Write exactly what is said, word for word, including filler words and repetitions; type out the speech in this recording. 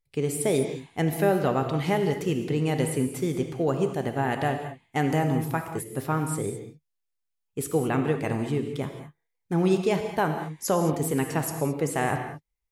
i sig en följd av att hon hellre tillbringade sin tid i påhittade världar än den hon faktiskt befann sig i. I skolan brukade hon ljuga. När hon gick i ettan sa hon till sina klasskompisar att